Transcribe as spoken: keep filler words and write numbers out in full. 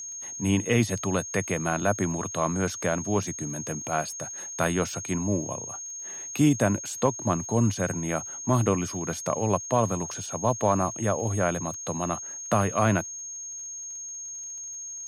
niin ei se tule tekemään läpimurtoa myöskään vuosikymmenten päästä tai jossakin muualla. Kiitän Stockmann-konsernia mahdollisuudesta olla palveluksessa vapaana ja ohjailemattomana tai aina